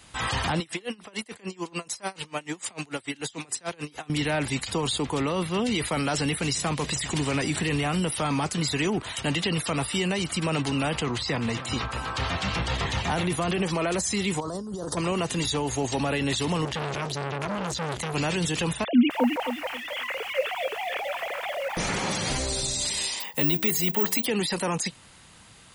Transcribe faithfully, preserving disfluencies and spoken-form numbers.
Any ivelany paritaka ny horonan-tsary maneho fa mbola velona soamantsara ny amiral Viktor Sokolov efa nilaza nefa ny sampam-pitsikilovana Ukrainiana fa matin'izy ireo nandritra ny fanafiana ity manamboninahitra Rosianina ity. Ary ny vandreny efa malala sy rivo alaino iaraka aminao anatin'izao vaovao maraina izao manolotra ny rabo zany rama na tsy tiavanareo njoatra amin'ny fa ny pejy politika no isantarantsika